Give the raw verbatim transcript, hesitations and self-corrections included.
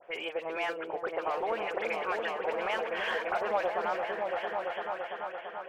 Evenement cu câteva luni, primim acest eveniment, avem o rezonanță